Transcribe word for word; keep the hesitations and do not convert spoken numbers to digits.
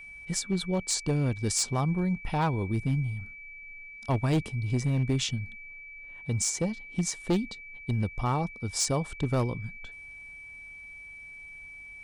This was what stirred the slumbering power within him, awakened his ambition, and set his feet in the path of self-development.